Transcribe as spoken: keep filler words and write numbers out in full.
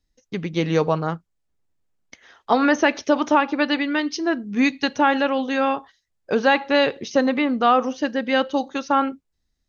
gibi geliyor bana. Ama mesela kitabı takip edebilmen için de büyük detaylar oluyor. Özellikle işte ne bileyim daha Rus edebiyatı okuyorsan